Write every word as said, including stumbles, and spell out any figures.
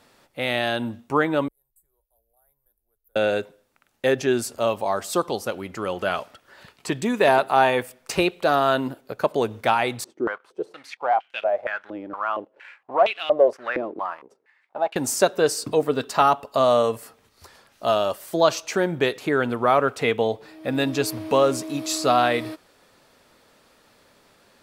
and bring them into alignment with the edges of our circles that we drilled out. To do that, I've taped on a couple of guide strips, just some scrap that I had laying around, right on those layout lines. And I can set this over the top of a flush trim bit here in the router table, and then just buzz each side